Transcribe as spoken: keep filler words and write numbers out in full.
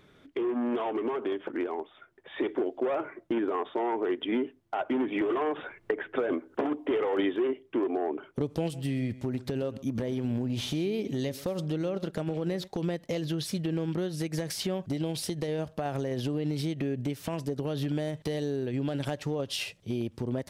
énormément d'influence. C'est pourquoi ils en sont réduits à une violence extrême pour terroriser tout le monde. Réponse du politologue Ibrahim Mouliché. Les forces de l'ordre camerounaises commettent elles aussi de nombreuses exactions dénoncées d'ailleurs par les O N G de défense des droits humains telles Human Rights Watch. Et pour mettre